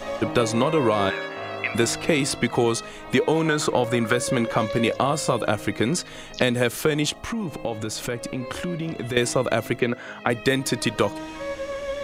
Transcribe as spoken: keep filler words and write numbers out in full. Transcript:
does not arrive in this case because the owners of the investment company are South Africans and have furnished proof of this fact, including their South African identity document.